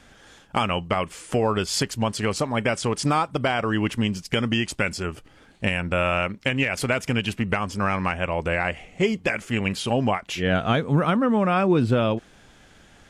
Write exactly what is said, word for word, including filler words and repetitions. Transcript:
I don't know, about four to six months ago, something like that. So it's not the battery, which means it's going to be expensive. And, uh, and yeah, so that's going to just be bouncing around in my head all day. I hate that feeling so much. Yeah, I, I remember when I was... Uh